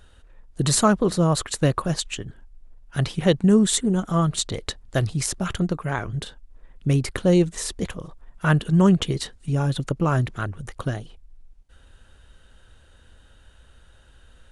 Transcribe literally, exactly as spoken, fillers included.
The disciples asked their question, and he had no sooner answered it than he spat on the ground, made clay of the spittle, and anointed the eyes of the blind man with the clay.